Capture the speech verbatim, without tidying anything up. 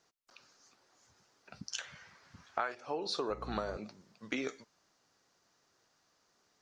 I also recommend be